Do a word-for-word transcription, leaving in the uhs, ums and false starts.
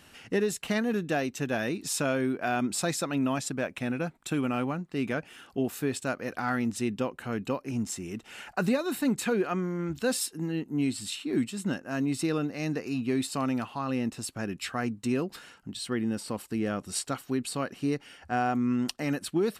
It is Canada Day today, so um, say something nice about Canada, two one oh one, there you go, or first up at r n z dot co dot n z. Uh, the other thing too, um, this n- news is huge, isn't it? Uh, New Zealand and the E U signing a highly anticipated trade deal. I'm just reading this off the uh, the Stuff website here, um, and it's worth